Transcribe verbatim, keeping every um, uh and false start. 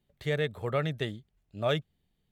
ମାଠିଆରେ ଘୋଡ଼ଣି ଦେଇ ନଈ